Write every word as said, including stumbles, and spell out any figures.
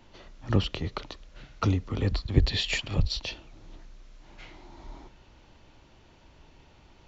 русские клипы лето две тысячи двадцать